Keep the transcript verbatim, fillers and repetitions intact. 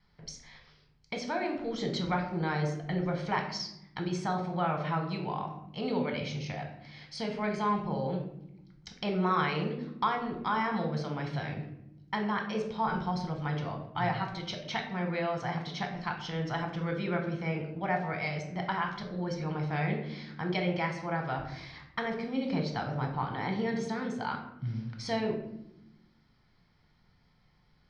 It's very important to recognize and reflect and be self-aware of how you are in your relationship. So for example, in mine, I'm I am always on my phone. And that is part and parcel of my job. I have to ch- check my reels. I have to check the captions. I have to review everything, whatever it is. I have to always be on my phone. I'm getting guests, whatever. And I've communicated that with my partner and he understands that. Mm. So